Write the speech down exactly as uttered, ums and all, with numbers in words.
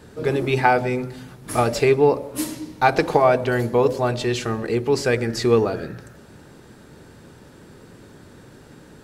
We're going to be having a table at the quad during both lunches from April second to eleventh.